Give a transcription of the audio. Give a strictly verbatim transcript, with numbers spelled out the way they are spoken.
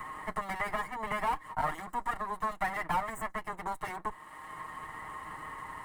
तो मिलेगा ही मिलेगा। और यूट्यूब पर दोस्तों हम पहले डाल नहीं सकते क्योंकि दोस्तों यूट्यूब